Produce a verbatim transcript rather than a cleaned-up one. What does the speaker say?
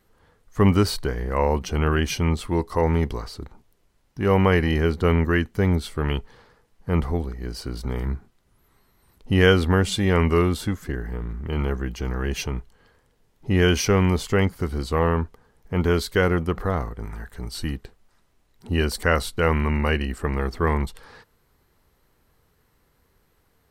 From this day all generations will call me blessed. The Almighty has done great things for me, and holy is his name. He has mercy on those who fear him in every generation. He has shown the strength of his arm, and has scattered the proud in their conceit. He has cast down the mighty from their thrones,